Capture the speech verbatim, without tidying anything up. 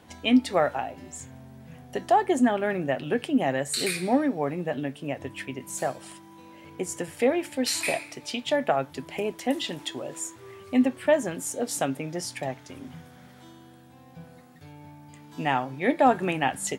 into our eyes. The dog is now learning that looking at us is more rewarding than looking at the treat itself. It's the very first step to teach our dog to pay attention to us in the presence of something distracting. Now, your dog may not sit